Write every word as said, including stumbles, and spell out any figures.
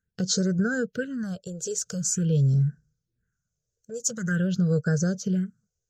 Очередное пыльное индийское селение. Ни тебе дорожного указателя,